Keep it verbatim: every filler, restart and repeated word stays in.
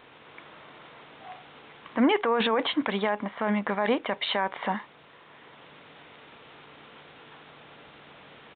Да мне тоже очень приятно с вами говорить, общаться.